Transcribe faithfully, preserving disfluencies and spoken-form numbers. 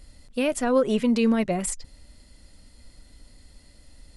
Yet I will even do my best.